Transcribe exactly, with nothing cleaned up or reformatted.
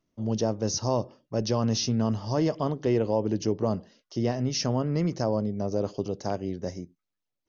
مجوزها و جانشینانهای آن غیرقابل جبران که یعنی شما نمیتوانید نظر خود را تغییر دهید.